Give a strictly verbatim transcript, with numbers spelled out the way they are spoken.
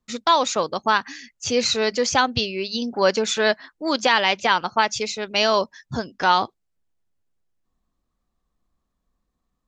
是到手的话，其实就相比于英国，就是物价来讲的话，其实没有很高。